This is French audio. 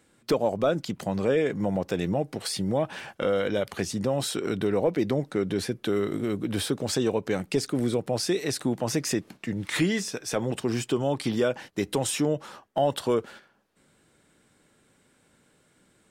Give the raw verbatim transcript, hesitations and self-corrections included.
Viktor Orban qui prendrait momentanément pour six mois euh, la présidence de l'Europe et donc de, cette, euh, de ce Conseil européen. Qu'est-ce que vous en pensez ? Est-ce que vous pensez que c'est une crise ? Ça montre justement qu'il y a des tensions entre